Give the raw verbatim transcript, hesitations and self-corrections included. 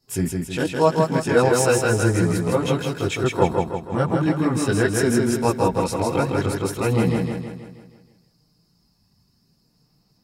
Часть платных материалов сайта зе винус проджект точка ком. Мы опубликуем все лекции для бесплатного просмотра и распространения.